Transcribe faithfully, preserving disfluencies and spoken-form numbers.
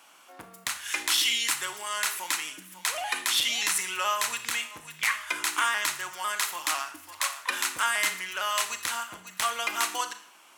She's the one for me. She's in love with me. I am the one for her. I am in love with her. All of her body.